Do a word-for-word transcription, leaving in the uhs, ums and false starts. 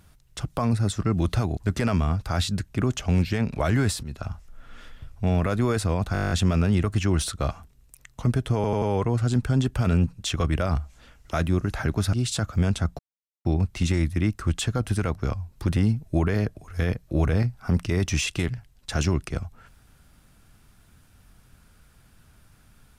첫방사수를 못하고 늦게나마 다시 듣기로 정주행 완료했습니다. 어, 라디오에서 다시 만나니 이렇게 좋을 수가. 컴퓨터로 사진 편집하는 직업이라 라디오를 달고 사기 시작하면 자꾸 디제이들이 교체가 되더라고요. 부디 오래 오래 오래 함께해 주시길. 자주 올게요.